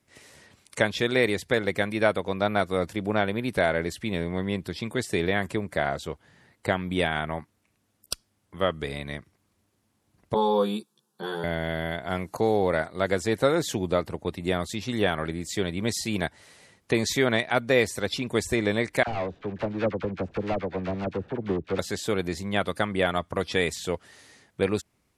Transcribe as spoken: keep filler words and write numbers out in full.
Cancelleri espelle candidato condannato dal Tribunale Militare, le spine del Movimento cinque Stelle, anche un caso Cambiano. Va bene. Poi eh, ancora la Gazzetta del Sud, altro quotidiano siciliano, l'edizione di Messina. Tensione a destra, cinque Stelle nel caos, un candidato pentastellato condannato e furbetto, l'assessore designato Cambiano a processo. Berlusconi